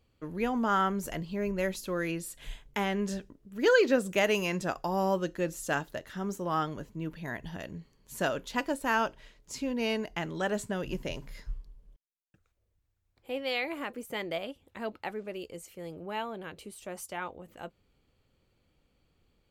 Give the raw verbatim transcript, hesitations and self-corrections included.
real moms and hearing their stories and really just getting into all the good stuff that comes along with new parenthood. So check us out, tune in, and let us know what you think. Hey there, happy Sunday. I hope everybody is feeling well and not too stressed out with up